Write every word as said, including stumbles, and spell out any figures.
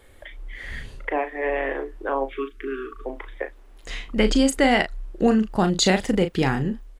care au fost compuse. Deci este un concert de pian